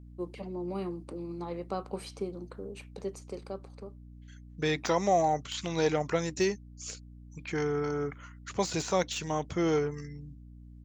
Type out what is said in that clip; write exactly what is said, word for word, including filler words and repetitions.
au pire moment et on on n'arrivait pas à profiter donc heu, j peut-être c'était le cas pour toi? Beh, clairement, hein, en plus, nous, on est allés en plein été, donc heu, je pense c'est ça qui m'a un peu, hem,